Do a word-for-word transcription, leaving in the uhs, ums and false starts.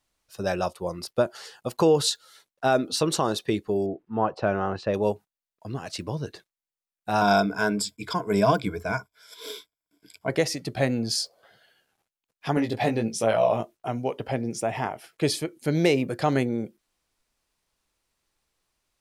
for their loved ones. But of course, um, sometimes people might turn around and say, well, I'm not actually bothered. Um, and you can't really argue with that. I guess it depends how many dependents they are and what dependents they have. Because for, for me, becoming